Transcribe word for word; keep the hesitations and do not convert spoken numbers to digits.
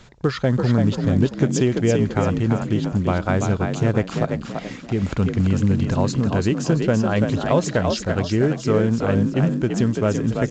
Beschränkungen nicht mehr mitgezählt werden, Quarantänepflichten bei Reiserückkehr wegfallen. Geimpfte und Genesene, die draußen unterwegs sind, wenn eigentlich Ausgangssperre gilt, sollen einen Impf- bzw.